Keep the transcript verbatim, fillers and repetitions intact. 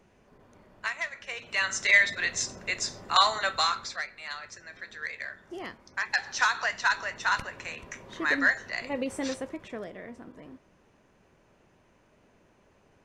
I have a cake downstairs, but it's it's all in a box right now. It's in the refrigerator. Yeah. I have chocolate, chocolate, chocolate cake for my birthday. Maybe send us a picture later or something.